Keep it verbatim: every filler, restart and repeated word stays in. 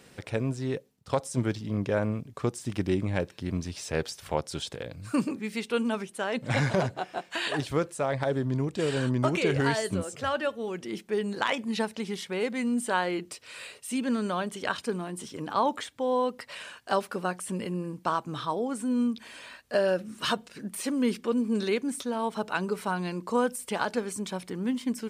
kennen Sie. Trotzdem würde ich Ihnen gern kurz die Gelegenheit geben, sich selbst vorzustellen. Wie viele Stunden habe ich Zeit? Ich würde sagen, halbe Minute oder eine Minute okay, höchstens. Also, Claudia Roth, ich bin leidenschaftliche Schwäbin seit siebenundneunzig, achtundneunzig in Augsburg, aufgewachsen in Babenhausen, äh, habe einen ziemlich bunten Lebenslauf, habe angefangen, kurz Theaterwissenschaft in München zu